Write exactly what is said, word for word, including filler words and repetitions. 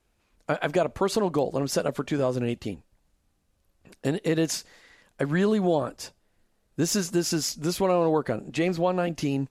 I've got a personal goal that I'm setting up for two thousand eighteen. And it is, I really want, this is, this is, this is what I want to work on. James one nineteen,